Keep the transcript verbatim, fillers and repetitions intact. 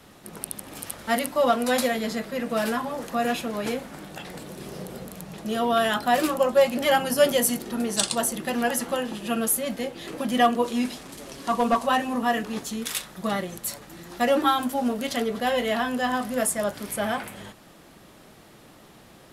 ariko bamwe bagerageje kwirwanaho uko barashoboye niyo akari mu rwego interamwe izongeze zitumiza ku basirikare murabizi ko genocide kugira ngo ibi hagomba kuba harimo uruhare rw'iki rwa leta ariyo mpamvu mu bwicanyi bwabereye ahangaha bwibasiye abatutsi aha